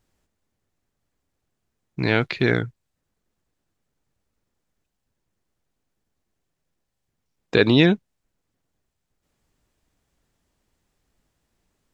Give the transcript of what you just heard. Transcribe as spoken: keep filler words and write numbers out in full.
Ja, okay. Der Nil?